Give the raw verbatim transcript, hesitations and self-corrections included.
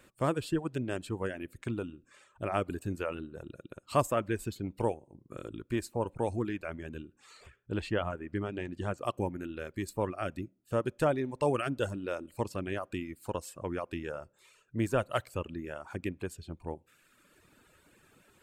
فهذا الشيء ودنا نشوفه يعني في كل الالعاب اللي تنزل على خاصه على البلاي ستيشن برو. البي اس فور برو هو اللي يدعم يعني الاشياء هذه بما انه يعني جهاز اقوى من البي اس فور العادي، فبالتالي المطور عنده الفرصه انه يعطي فرص او يعطي ميزات اكثر لحقين بلاي ستيشن برو.